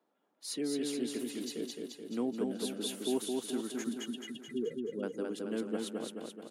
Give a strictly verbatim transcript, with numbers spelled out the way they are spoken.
Seriously defeated, Norbanus was forced to retreat where there was no respite.